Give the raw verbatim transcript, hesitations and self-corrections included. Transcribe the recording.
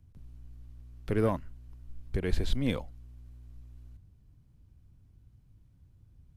Perdón, pero ese es mío.